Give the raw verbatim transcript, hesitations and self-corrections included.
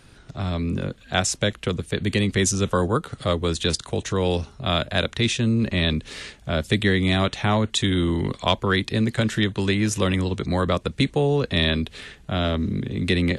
um, aspect or the f- beginning phases of our work uh, was just cultural uh, adaptation and uh, figuring out how to operate in the country of Belize, learning a little bit more about the people and um, getting